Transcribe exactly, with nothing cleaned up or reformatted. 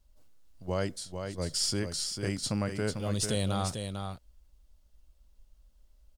Whites, whites like six, like six eight, something like that. Something only like staying out. Staying out.